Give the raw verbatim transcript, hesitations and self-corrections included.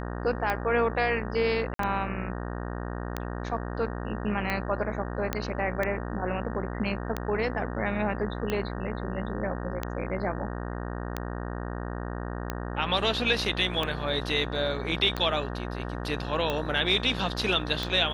তো তারপরে ওটার যে শক্ত মানে কতটা শক্ত হয়েছে সেটা একবারে ভালো মতো পরীক্ষা নিরীক্ষা করে তারপরে আমি হয়তো ঝুলে ঝুলে ঝুলে ঝুলে অপোজিট সাইডে যাব। আমারও আসলে সেটাই মনে হয় যে এটাই করা উচিত, যে ধরো মানে আমি এটাই ভাবছিলাম যে আসলে